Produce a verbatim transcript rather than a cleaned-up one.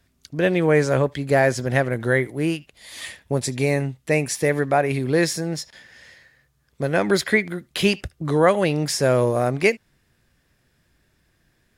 But anyways, I hope you guys have been having a great week. Once again, thanks to everybody who listens. My numbers keep keep growing, so I'm getting